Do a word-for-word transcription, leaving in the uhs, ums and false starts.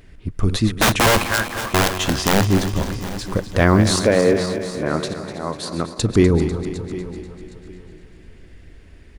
He put his drink pouches in his pocket, crept downstairs, mounted the house not to be ordered.